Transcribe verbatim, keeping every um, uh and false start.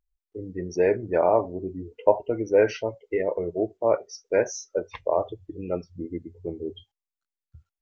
In demselben Jahr wurde die Tochtergesellschaft Air Europa Express als Sparte für Inlandsflüge gegründet.